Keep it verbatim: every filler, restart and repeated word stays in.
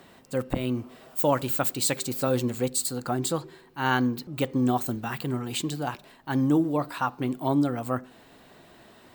They're paying forty, fifty, sixty thousand of rates to the council and getting nothing back in relation to that, and no work happening on the river.